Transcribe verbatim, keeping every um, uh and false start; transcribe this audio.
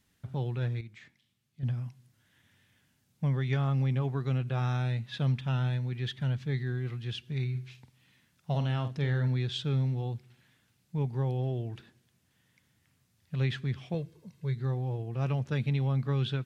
old age, you know. When we're young, we know we're going to die sometime. We just kind of figure it'll just be on out there, and we assume we'll we'll grow old. At least we hope we grow old. I don't think anyone grows up